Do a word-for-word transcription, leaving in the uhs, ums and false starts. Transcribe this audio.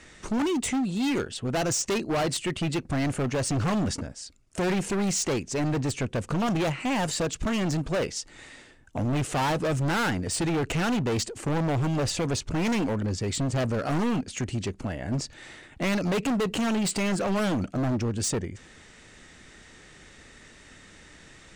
twenty-two years without a statewide strategic plan for addressing homelessness. thirty-three states and the District of Columbia have such plans in place. Only five of nine city or county-based formal homeless service planning organizations have their own strategic plans, and Macon-Bibb County stands alone among Georgia cities.